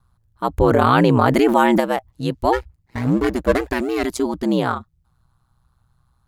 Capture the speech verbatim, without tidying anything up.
அப்போ ராணி மாதிரி வாழ்ந்தவ இப்போ ஐம்பது குடம் தண்ணி இறைச்சு ஊத்துனியா?